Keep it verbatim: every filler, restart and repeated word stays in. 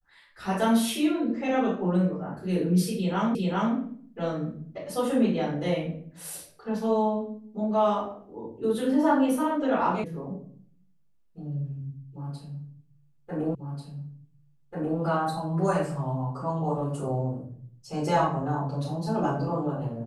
가장 쉬운 쾌락을 고르는 거잖아. 그게 음식이랑 이랑 이런 소셜미디어인데 그래서 뭔가 어, 요즘 세상이 사람들을 악에 들어. 음, 맞아. 근데 뭐, 맞아. 근데 뭔가 정부에서 그런 거를 좀 제재하거나 어떤 정책을 만들어줘야 되는